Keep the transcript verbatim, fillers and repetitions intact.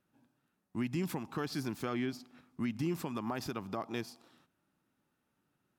redeemed from curses and failures, redeemed from the mindset of darkness,